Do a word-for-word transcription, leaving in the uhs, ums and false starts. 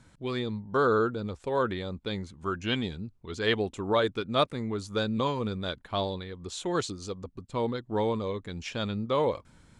William Byrd, an authority on things Virginian, was able to write that nothing was then known in that colony of the sources of the Potomac, Roanoke, and Shenandoah.